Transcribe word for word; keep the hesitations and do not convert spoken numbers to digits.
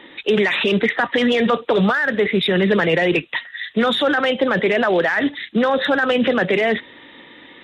eh, la gente está pidiendo tomar decisiones de manera directa, no solamente en materia laboral, no solamente en materia de